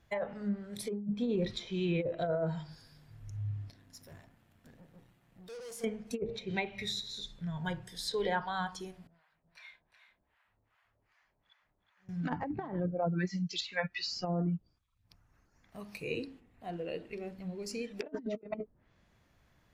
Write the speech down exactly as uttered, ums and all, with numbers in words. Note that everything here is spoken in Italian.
Eh, mm, sentirci, eh, aspetta, dove sentirci mai più, s- no, mai più soli e amati. Ma è Mm, bello però dove sentirci mai più soli. ok, allora rimaniamo così. Però se ci puoi